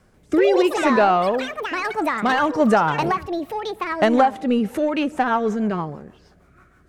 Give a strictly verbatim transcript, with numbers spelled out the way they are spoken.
Three weeks, weeks ago, ago my uncle died. My uncle died. And left me forty thousand dollars. And left me forty thousand dollars.